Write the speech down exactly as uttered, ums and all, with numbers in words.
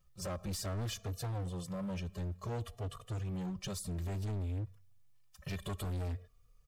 zapísané v špeciálnom zozname, že ten kód, pod ktorým je účastník vedení, že kto to je.